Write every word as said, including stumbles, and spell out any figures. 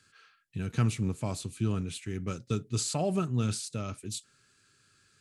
you know, it comes from the fossil fuel industry. But the, the solventless stuff is